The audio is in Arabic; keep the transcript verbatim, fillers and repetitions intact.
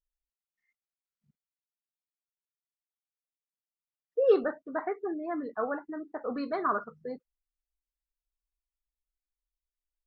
في بس باحس إن هي من الأول إحنا متفق وبيبان على شخصيتها.